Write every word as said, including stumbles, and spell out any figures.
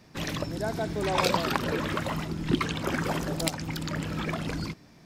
Mira acá toda la